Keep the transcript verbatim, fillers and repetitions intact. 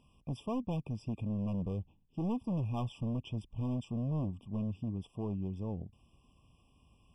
As far back as he can remember, he lived in the house from which his parents removed when he was four years old.